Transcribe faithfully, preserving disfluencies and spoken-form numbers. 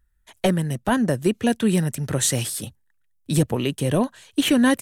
έμενε πάντα δίπλα του για να την προσέχει. Για πολύ καιρό η Χιονάτη